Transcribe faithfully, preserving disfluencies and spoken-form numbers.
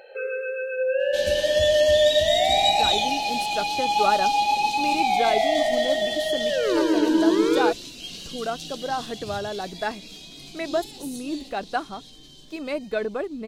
Driving instructor ਦੁਆਰਾ ਮੇਰੇ driving ਹੁਨਰ ਦੀ ਸਮੀਖਿਆ ਕਰਨ ਦਾ ਵਿਚਾਰ ਥੋੜ੍ਹਾ ਘਬਰਾਹਟ ਵਾਲਾ ਲੱਗਦਾ ਹੈ। ਮੈਂ ਬਸ ਉਮੀਦ ਕਰਦਾ ਹਾਂ ਕਿ ਮੈਂ ਗੜਬੜ ਨਹੀਂ